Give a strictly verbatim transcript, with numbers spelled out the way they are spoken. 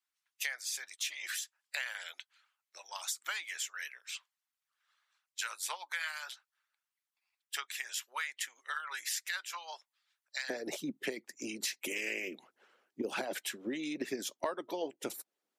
Kansas City Chiefs and the Las Vegas Raiders. Judd Zulgad took his way too early schedule, and he picked each game. You'll have to read his article to